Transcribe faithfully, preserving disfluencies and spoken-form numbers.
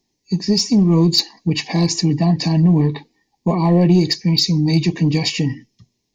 Existing roads which pass through downtown Newark were already experiencing major congestion.